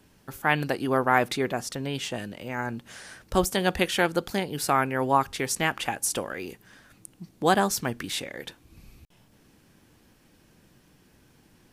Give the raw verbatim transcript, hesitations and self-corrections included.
your friend that you arrived to your destination and posting a picture of the plant you saw on your walk to your Snapchat story. What else might be shared?